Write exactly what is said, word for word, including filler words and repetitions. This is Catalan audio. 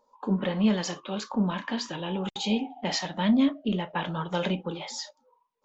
Comprenia les actuals comarques de l'Alt Urgell, la Cerdanya i la part nord del Ripollès.